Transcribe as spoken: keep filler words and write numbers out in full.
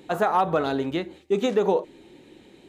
ऐसा आप बना लेंगे। क्योंकि देखो